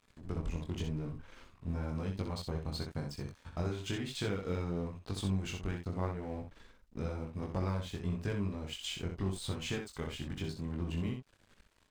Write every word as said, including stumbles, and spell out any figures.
na porządku dziennym. No i to ma swoje konsekwencje. Ale rzeczywiście to, co mówisz o projektowaniu, no, balansie intymność plus sąsiedzkość i bycie z tymi ludźmi,